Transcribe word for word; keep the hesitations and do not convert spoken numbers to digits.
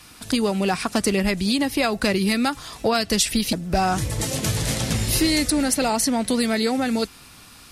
وملاحقة الإرهابيين في أوكارهم وتجفيف. في تونس العاصمة انتظم اليوم المؤتمر